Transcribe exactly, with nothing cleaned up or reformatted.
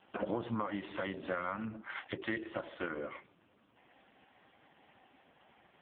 Rosemary Said Zalan était sa sœur.